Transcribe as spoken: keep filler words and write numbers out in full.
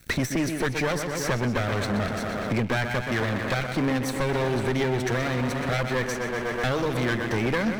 P Cs for just seven dollars a month. You can back up your own documents, photos, videos, drawings, projects, all of your data